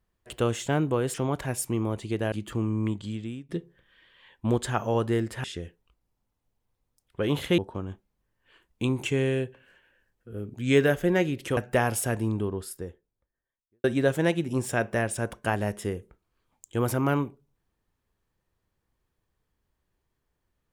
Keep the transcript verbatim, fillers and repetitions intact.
داشتن باعث شما تصمیماتی که در زندگیتون میگیرید متعادل تر شه و این خیلی بکنه. این که یه دفعه نگید که درصد این درسته، یه دفعه نگید این صد درصد غلطه، یا مثلا من